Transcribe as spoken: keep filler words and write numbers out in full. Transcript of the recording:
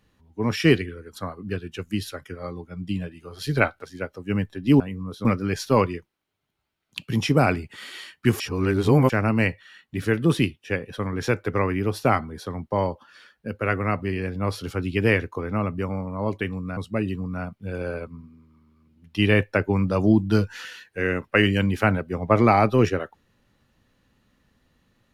conoscete, credo che insomma abbiate già visto anche dalla locandina di cosa si tratta. Si tratta ovviamente di una, una delle storie principali più le sono Chalamet di Ferdowsi, cioè sono le sette prove di Rostam, che sono un po' eh, paragonabili alle nostre fatiche d'Ercole, no? L'abbiamo una volta in una, non sbaglio, in una eh, diretta con Dawood eh, un paio di anni fa ne abbiamo parlato, c'era